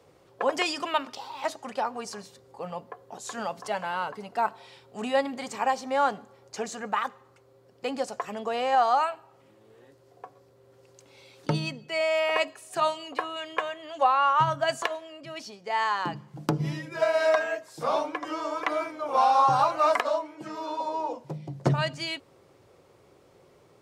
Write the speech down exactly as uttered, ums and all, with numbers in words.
언제 이것만 계속 그렇게 하고 있을 건 없, 수는 없잖아. 그러니까 우리 위원님들이 잘하시면 절수를 막 땡겨서 가는 거예요. 이댁 성주는 와가 성주 시작. 이댁 성주는 와가 성주. 저 집